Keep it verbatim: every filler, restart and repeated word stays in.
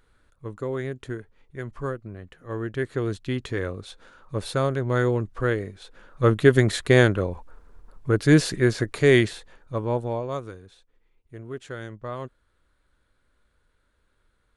of going into impertinent or ridiculous details, of sounding my own praise, of giving scandal. But this is a case, above all others, in which I am bound